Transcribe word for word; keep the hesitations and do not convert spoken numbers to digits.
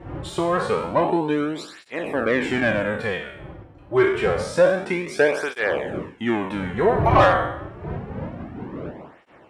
source of local news, information, and entertainment. With just seventeen cents a day, you'll do your part.